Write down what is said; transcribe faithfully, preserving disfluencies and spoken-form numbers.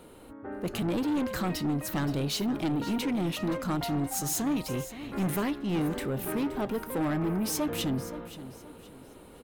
The Canadian Continence Foundation and the International Continence Society invite you to a free public forum and reception